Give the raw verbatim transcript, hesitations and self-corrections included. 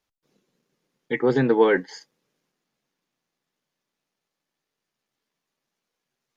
It was in the words.